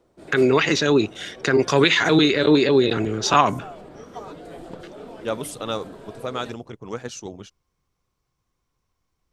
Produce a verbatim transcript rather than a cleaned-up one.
كان وحش قوي، كان قبيح قوي قوي قوي يعني صعب. يعني بص انا متفاهم عادي انه ممكن يكون وحش ومش